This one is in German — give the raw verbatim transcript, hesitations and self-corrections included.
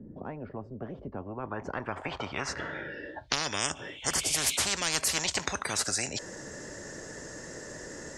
eingeschlossen, berichtet darüber, weil es einfach wichtig ist. Aber hätte ich dieses Thema jetzt hier nicht im Podcast gesehen, ich